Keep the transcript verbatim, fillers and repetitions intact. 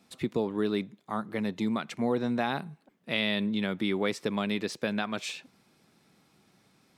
People really aren't going to do much more than that. And, you know, be a waste of money to spend that much